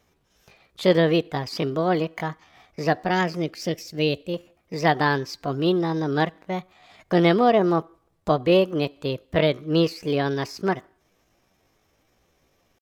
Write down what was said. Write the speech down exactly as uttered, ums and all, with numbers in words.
Čudovita simbolika za praznik vseh svetih, za dan spomina na mrtve, ko ne moremo pobegniti pred mislijo na smrt.